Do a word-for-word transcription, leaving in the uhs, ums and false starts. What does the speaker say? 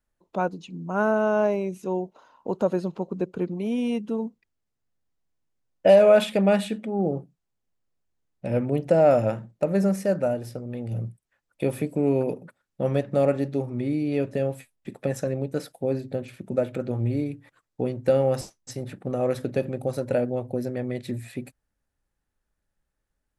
Ocupado demais, ou, ou talvez um pouco deprimido. É, eu acho que é mais tipo, é muita, talvez ansiedade, se eu não me engano. Porque eu fico, normalmente na hora de dormir, eu tenho, fico pensando em muitas coisas, tenho dificuldade para dormir, ou então, assim, tipo, na hora que eu tenho que me concentrar em alguma coisa, minha mente fica